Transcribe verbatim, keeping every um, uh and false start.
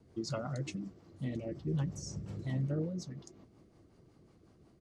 Use our archer, and our two knights, and our wizard.